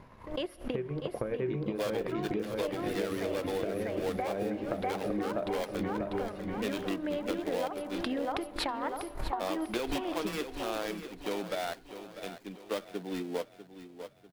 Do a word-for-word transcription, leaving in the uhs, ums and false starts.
Is deep, is deep. Area level or that not often may be lost due to chance. Uh, there'll be plenty of time to go back and constructively look.